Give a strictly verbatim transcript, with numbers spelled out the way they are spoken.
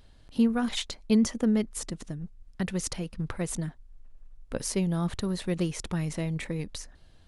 He rushed into the midst of them and was taken prisoner, but soon after was released by his own troops.